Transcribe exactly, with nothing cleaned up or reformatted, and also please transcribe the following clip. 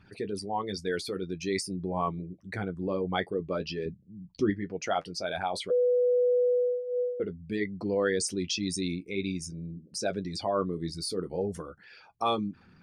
as long as they're sort of the Jason Blum kind of low micro budget, three people trapped inside a house, sort of big, gloriously cheesy eighties and seventies horror movies is sort of over. Um,